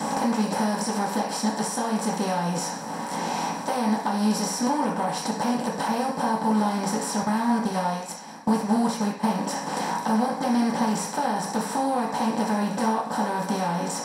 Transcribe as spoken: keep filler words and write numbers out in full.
can be curves of reflection at the sides of the eyes. Then I use a smaller brush to paint the pale purple lines that surround the eyes with watery paint. I want them in place first before I paint the very dark colour of the eyes.